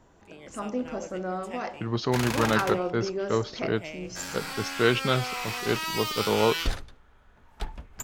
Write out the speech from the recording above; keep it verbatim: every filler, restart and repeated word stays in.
Something personal. What? It was only when I got this close to it that the strangeness of it was at all